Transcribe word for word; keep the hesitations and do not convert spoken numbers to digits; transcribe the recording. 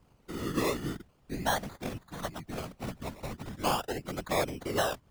United States Comedy Dance Company not open according to law.